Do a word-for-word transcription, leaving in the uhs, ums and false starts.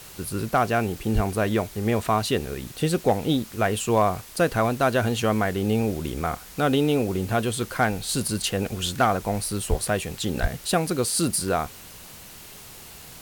只是大家你平常在用，你没有发现而已。其实广义来说啊，在台湾大家很喜欢买零零五零嘛，那零零五零它就是看市值前五十大的公司所筛选进来，像这个市值啊。